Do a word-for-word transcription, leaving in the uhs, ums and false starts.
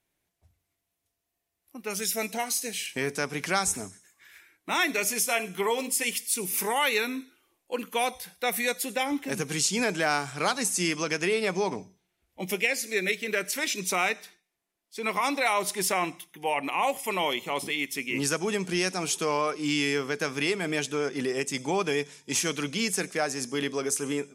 Und das ist fantastisch. И это прекрасно. Nein, das ist ein Grund, sich zu freuen und Gott dafür zu danken. Это причина для радости и благодарения Богу. Und vergessen wir nicht, in der Zwischenzeit sind noch andere ausgesandt geworden, auch von euch aus der E C G. Не забудем при этом, что и в это время между или эти годы еще другие церкви здесь были благословены,